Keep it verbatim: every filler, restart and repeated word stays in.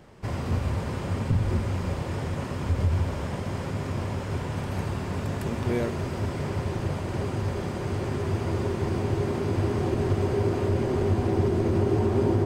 Clear.